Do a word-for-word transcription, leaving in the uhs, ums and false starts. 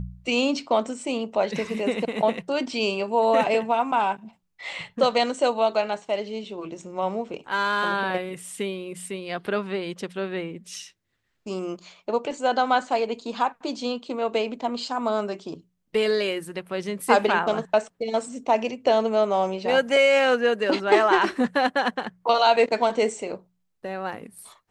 Sim, te conto sim, pode ter certeza que eu conto tudinho. Eu vou, eu vou amar. Tô vendo se eu vou agora nas férias de julho. Vamos ver como que vai Ai, ser. sim, sim, aproveite, aproveite. Sim, eu vou precisar dar uma saída aqui rapidinho que o meu baby tá me chamando aqui. Beleza, depois a gente se Tá brincando fala. com as crianças e tá gritando meu nome Meu já. Deus, meu Deus, vai lá. Vou lá ver o que aconteceu. Até mais.